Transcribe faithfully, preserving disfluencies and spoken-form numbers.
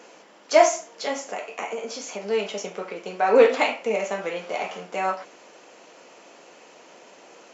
just just like I just have no interest in procreating, but I would like to have somebody that I can tell